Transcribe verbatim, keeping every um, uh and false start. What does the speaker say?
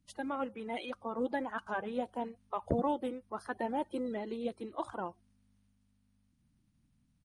مجتمع البناء قروضا عقارية وقروض وخدمات مالية أخرى.